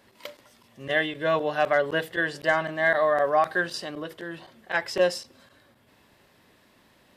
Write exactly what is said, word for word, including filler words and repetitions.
And there you go. We'll have our lifters down in there, or our rockers and lifter access.